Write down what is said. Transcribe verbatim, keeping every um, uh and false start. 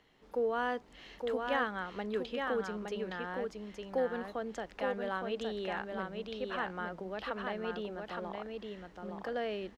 กูว่าทุกอย่างอ่ะมันอยู่ที่กูจริงๆนะกูเป็นคนจัดการเวลาไม่ดีอ่ะเวลาไม่ดีที่ผ่านมากูก็ทำได้ไม่ดีมาตลอดมันก็เลย